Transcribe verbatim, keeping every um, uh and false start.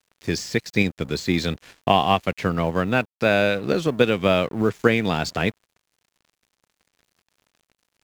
his sixteenth of the season uh, off a turnover, and that uh, there's a bit of a refrain last night.